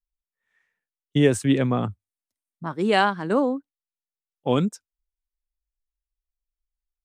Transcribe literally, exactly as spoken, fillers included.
Hier ist wie immer Maria, hallo. und